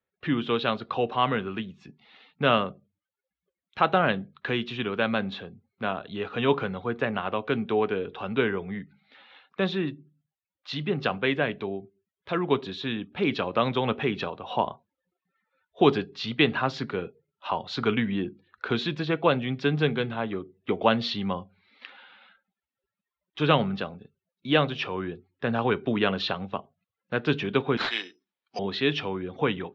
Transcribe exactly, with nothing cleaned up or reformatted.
譬如说像是 Cole Palmer 的例子，那他当然可以继续留在曼城，那也很有可能会再拿到更多的团队荣誉。但是即便奖杯再多，他如果只是配角当中的配角的话，或者即便他是个好是个绿叶，可是这些冠军真正跟他有有关系吗？就像我们讲的，一样是球员，但他会有不一样的想法，那这绝对会是某些球员会有